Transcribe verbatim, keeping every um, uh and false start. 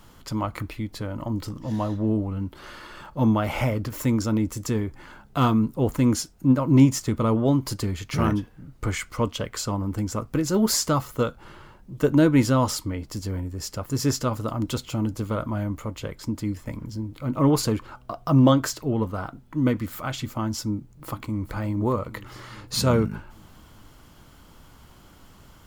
to my computer and onto on my wall and on my head of things I need to do, um, or things not need to do, but I want to do to try right. and push projects on and things like that. But it's all stuff that that nobody's asked me to do any of this stuff. This is stuff that I'm just trying to develop my own projects and do things. And, and also, amongst all of that, maybe actually find some fucking paying work. So... Mm.